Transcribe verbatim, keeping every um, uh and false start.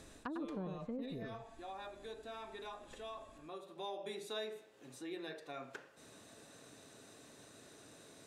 I'm so, uh, see y'all. Y'all have a good time. Get out in the shop. And most of all, be safe. And see you next time.